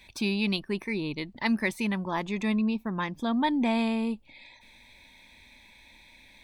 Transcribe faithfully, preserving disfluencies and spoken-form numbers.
to Uniquely Created. I'm Chrissy, and I'm glad you're joining me for Mindflow Monday.